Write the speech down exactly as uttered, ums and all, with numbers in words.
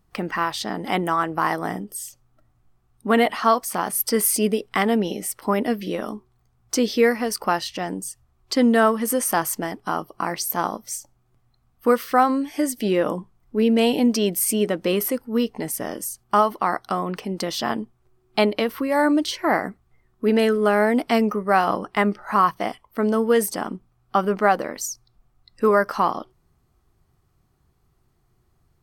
compassion, and nonviolence. When it helps us to see the enemy's point of view, to hear his questions, to know his assessment of ourselves. For from his view, we may indeed see the basic weaknesses of our own condition, and if we are mature, we may learn and grow and profit from the wisdom of the brothers who are called.